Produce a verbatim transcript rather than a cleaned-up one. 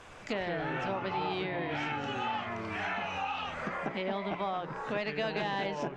over the years. Hail the Vogue. Way to go, guys.